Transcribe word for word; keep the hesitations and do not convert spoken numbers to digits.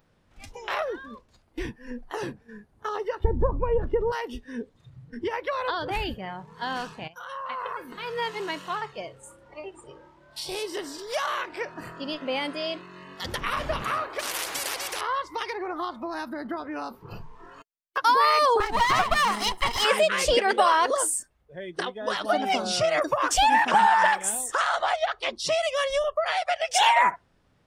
Oh, yes, I broke my fucking leg! Yeah, I got it! Oh, there you go. Oh, okay. I couldn't find them in my pockets. Crazy. Jesus, yuck! Do you need a band-aid? Oh, God! I need the hospital! I gotta go to the hospital after I drop you off. Oh! Is it Cheater Box? Hey, do you guys what want to... Cheater Box! Cheater Box! How am I fucking cheating on you, Brave, and the cheater?